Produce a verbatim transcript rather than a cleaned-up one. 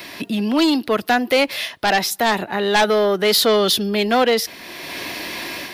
y muy importante para estar al lado de esos menores.